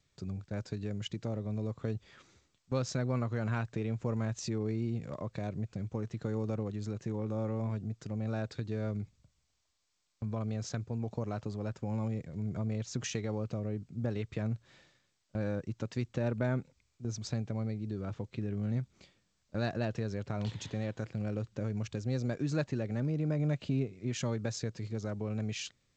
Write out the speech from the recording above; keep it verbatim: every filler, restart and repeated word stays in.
tudunk. Tehát, hogy most itt arra gondolok, hogy valószínűleg vannak olyan háttérinformációi, akár mit tudom, politikai oldalról, vagy üzleti oldalról, hogy mit tudom én, lehet, hogy valamilyen szempontból korlátozva lett volna, ami, amiért szüksége volt arra, hogy belépjen uh, itt a Twitterbe, de ez szerintem majd még idővel fog kiderülni. Le- lehet, hogy ezért állunk kicsit én értetlenül előtte, hogy most ez mi ez, mert üzletileg nem éri meg neki, és ahogy beszéltük, igazából nem is